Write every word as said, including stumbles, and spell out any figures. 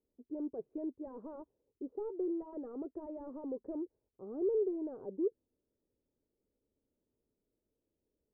सत्यं पश्यन्त्याः इसाबेल्ला नामकायाः मुखम् आनन्देन अदि